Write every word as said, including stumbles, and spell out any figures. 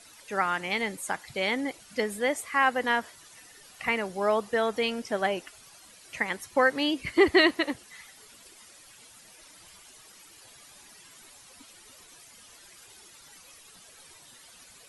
drawn in and sucked in. Does this have enough kind of world building to like transport me?